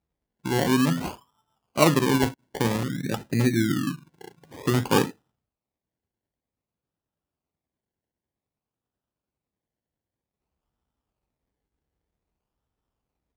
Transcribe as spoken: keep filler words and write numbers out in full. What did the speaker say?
وأقول لك أقدر أقول لك احتمال تكون كويس.